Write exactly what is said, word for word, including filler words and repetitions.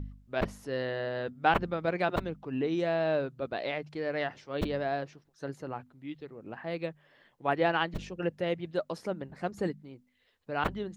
بس آه، بعد ما برجع بقى من الكلية ببقى قاعد كده رايح شوية بقى اشوف مسلسل على الكمبيوتر ولا حاجة. وبعدين انا عندي الشغل بتاعي بيبدأ اصلا من خمسة لاتنين، فانا عندي من